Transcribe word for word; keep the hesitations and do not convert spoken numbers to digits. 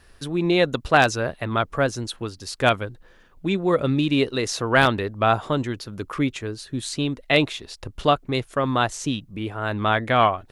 As we neared the plaza and my presence was discovered, we were immediately surrounded by hundreds of the creatures who seemed anxious to pluck me from my seat behind my guard.